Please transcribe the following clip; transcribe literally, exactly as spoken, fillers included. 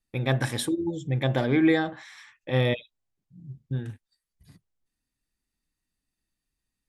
Me encanta Jesús, me encanta la Biblia. eh, mm,